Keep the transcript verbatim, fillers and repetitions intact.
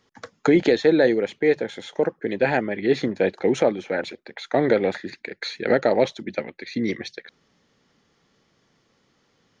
Kõige selle juures peetakse Skorpioni tähemärgi esindajaid ka usaldusväärseteks, kangelaslikeks ja väga vastupidavateks inimesteks.